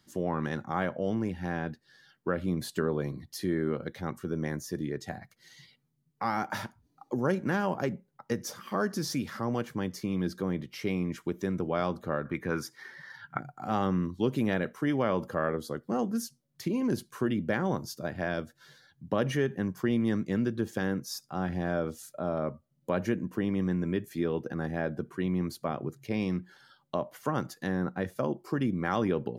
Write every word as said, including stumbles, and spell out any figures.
form, and I only had Raheem Sterling to account for the Man City attack. Uh, right now, I it's hard to see how much my team is going to change within the wild card, because um, looking at it pre-wild card, I was like, well, this team is pretty balanced. I have budget and premium in the defense. I have uh, budget and premium in the midfield, and I had the premium spot with Kane up front, and I felt pretty malleable.